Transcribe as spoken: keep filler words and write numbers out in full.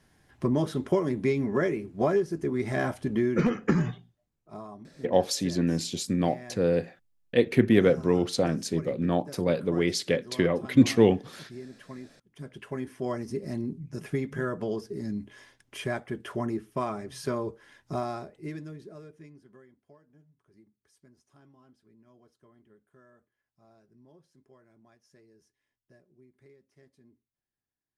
but most importantly, being ready. What is it that we have to do to um, the off season is just not and, to. It could be a bit bro sciencey, but not to let the waste get too out of control. At the end of twenty, chapter twenty-four, and, and the three parables in chapter twenty-five. So uh, even though these other things are very important, because he spends time on them, so we know what's going to occur. Uh, the most important, I might say, is that we pay attention